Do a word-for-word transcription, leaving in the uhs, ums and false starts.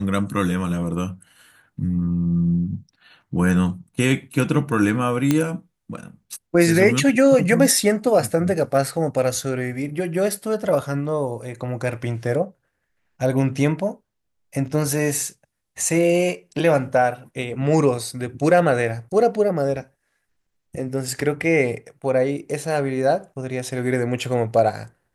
Un gran problema, la verdad. Mm, bueno, ¿qué, qué otro problema habría? Bueno, Pues se de subió. hecho yo, yo me siento bastante capaz como para sobrevivir. Yo, yo estuve trabajando eh, como carpintero algún tiempo, entonces sé levantar eh, muros de pura madera, pura, pura madera. Entonces creo que por ahí esa habilidad podría servir de mucho como para